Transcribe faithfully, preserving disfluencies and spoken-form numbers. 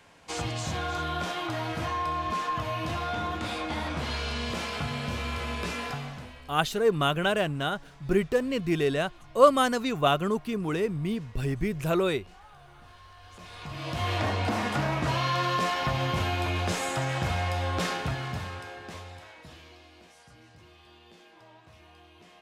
आश्रय मागणाऱ्यांना ब्रिटनने दिलेल्या अमानवी वागणुकीमुळे मी भयभीत झालोय.